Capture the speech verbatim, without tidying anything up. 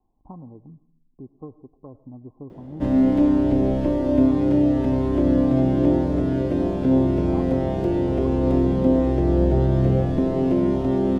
Communism, the first expression of the social movement.